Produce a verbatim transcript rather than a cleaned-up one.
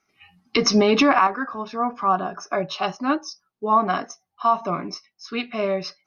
Its major agricultural products are chestnuts, walnuts, hawthorns, sweet pears,